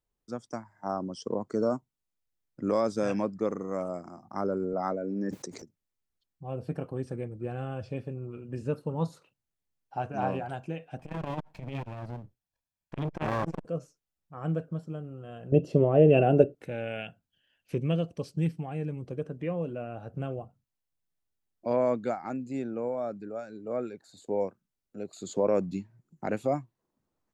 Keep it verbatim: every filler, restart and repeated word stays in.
عايز افتح آه، مشروع كده، اللي هو زي آه، متجر آه، على ال... على النت كده. هذا فكرة كويسة جامد. يعني أنا شايف إن بالذات في مصر هت... اه يعني هتلاقي هتلاقي رواج كبيرة أظن. طب أنت اه عندك أص... عندك مثلا نيتش معين، يعني عندك آه، في دماغك تصنيف معين للمنتجات هتبيعه ولا هتنوع؟ اه جا عندي اللي هو دلوقتي اللي هو الاكسسوار الاكسسوارات دي، عارفها.